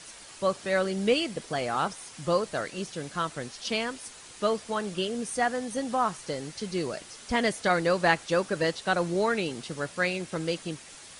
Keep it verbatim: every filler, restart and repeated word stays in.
Both barely made the playoffs. Both are Eastern Conference champs. Both won Game sevens in Boston to do it. Tennis star Novak Djokovic got a warning to refrain from making